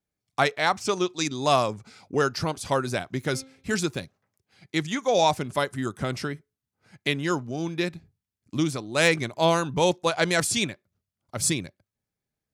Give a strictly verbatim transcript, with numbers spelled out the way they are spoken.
I absolutely love where Trump's heart is at, because here's the thing. If you go off and fight for your country and you're wounded, lose a leg, an arm, both, I mean, I've seen it. I've seen it.